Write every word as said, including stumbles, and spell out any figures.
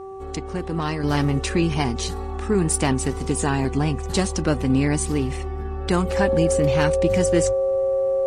To clip a Meyer lemon tree hedge, prune stems at the desired length just above the nearest leaf. Don't cut leaves in half because this